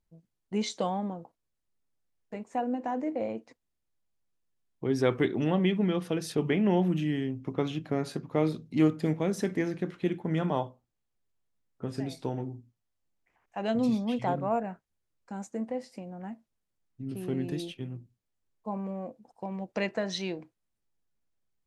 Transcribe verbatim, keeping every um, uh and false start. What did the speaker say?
de estômago. Tem que se alimentar direito. Pois é, um amigo meu faleceu bem novo de, por causa de câncer, por causa, e eu tenho quase certeza que é porque ele comia mal. Câncer do É. estômago, Tá dando muito intestino, agora câncer do intestino, né? e foi no Que intestino. como, como Preta Gil.